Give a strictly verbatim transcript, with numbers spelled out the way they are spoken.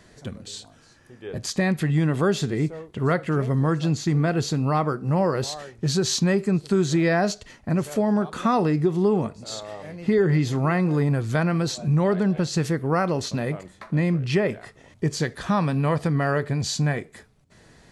victims. At Stanford University, Director of Emergency Medicine Robert Norris is a snake enthusiast and a former colleague of Lewin's. Here he's wrangling a venomous northern Pacific rattlesnake named Jake. It's a common North American snake.